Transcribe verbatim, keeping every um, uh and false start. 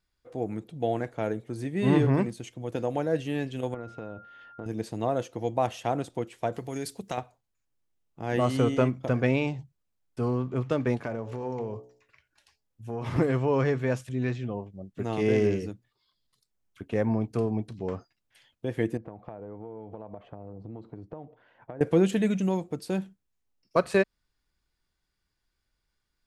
Pô, muito bom, né, cara? Inclusive, Uhum. Vinícius, acho que eu vou até dar uma olhadinha de novo nessa na trilha sonora. Acho que eu vou baixar no Spotify pra poder escutar. Nossa, eu Aí, tam- ca- também, tô- eu também, cara, eu vou, vou, eu vou rever as trilhas de novo, mano, não, porque, beleza. porque é muito, muito boa. Perfeito, então, cara. Eu vou, vou lá baixar as músicas, então. Aí depois eu te ligo de novo, pode ser? Pode ser.